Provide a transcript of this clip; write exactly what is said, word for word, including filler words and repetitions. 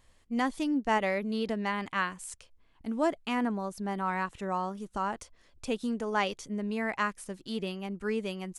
Nothing better need a man ask. And what animals men are after all, he thought, taking delight in the mere acts of eating and breathing and